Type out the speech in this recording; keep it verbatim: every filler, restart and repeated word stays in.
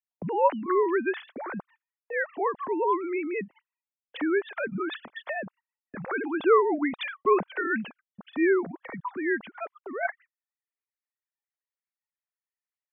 Moreover, the swan, therefore prolonging it to its utmost extent, and when it was over, we both turned to and cleared up the wreck.